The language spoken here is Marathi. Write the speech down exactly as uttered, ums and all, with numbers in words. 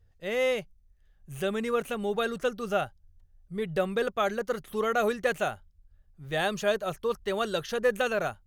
ए, जमिनीवरचा मोबाईल उचल तुझा. मी डंबेल पाडलं तर चुराडा होईल त्याचा. व्यायामशाळेत असतोस तेव्हा लक्ष देत जा जरा.